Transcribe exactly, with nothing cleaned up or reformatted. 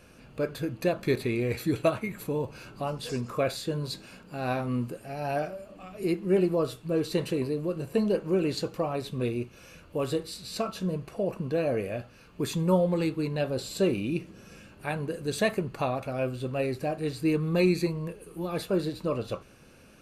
but deputy, if you like, for answering questions. And uh, it really was most interesting. The thing that really surprised me was it's such an important area, which normally we never see. And the second part I was amazed at is the amazing, well, I suppose it's not as a